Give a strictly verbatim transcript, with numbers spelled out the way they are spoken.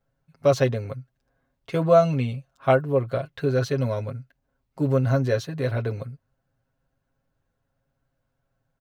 बासायदोंमोन। थेवबो आंनि हार्ड वर्कआ थोजासे नङामोन। गुबुन हान्जायासो देरहादोंमोन।